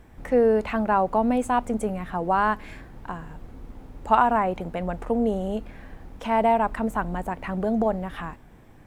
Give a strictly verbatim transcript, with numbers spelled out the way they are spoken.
คือทางเราก็ไม่ทราบจริงๆนะคะว่าเพราะอะไรถึงเป็นวันพรุ่งนี้แค่ได้รับคำสั่งมาจากทางเบื้องบนนะคะ